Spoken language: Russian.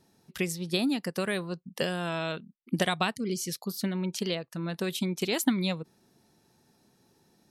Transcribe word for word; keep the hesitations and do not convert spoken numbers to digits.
произведения, которые вот э, дорабатывались искусственным интеллектом. Это очень интересно. Мне вот